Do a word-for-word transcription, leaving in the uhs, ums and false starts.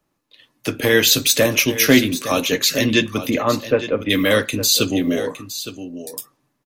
The pair's substantial trading projects ended with the onset of the American Civil War.